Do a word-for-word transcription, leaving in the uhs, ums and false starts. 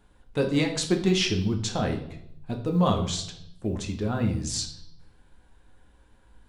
that the expedition would take, at the most, forty days.